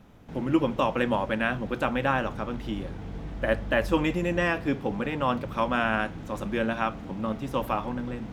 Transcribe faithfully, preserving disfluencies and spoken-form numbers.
ผมไม่รู้ผมตอบอะไรหมอไปนะผมก็จำไม่ได้หรอกครับบางทีแต่แต่ช่วงนี้ที่แน่ๆคือผมไม่ได้นอนกับเขามา สองสาม เดือนแล้วครับผมนอนที่โซฟาห้องนั่งเล่น